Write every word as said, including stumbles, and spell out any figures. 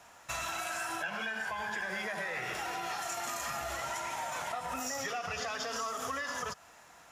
Ambulance पहुंच रही है। जिला प्रशासन और पुलिस